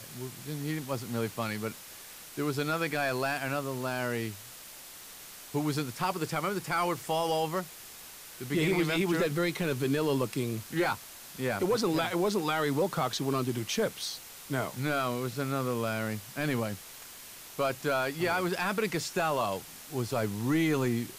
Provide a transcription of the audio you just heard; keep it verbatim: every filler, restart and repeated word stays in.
he wasn't really funny, but there was another guy, another Larry, who was at the top of the tower. Remember the tower would fall over? The beginning yeah, he was, of he was that very kind of vanilla-looking. Yeah, yeah. It wasn't La it wasn't Larry Wilcox who went on to do Chips. No. No, it was another Larry. Anyway, but uh, yeah, I was Abbott and Costello. Was I really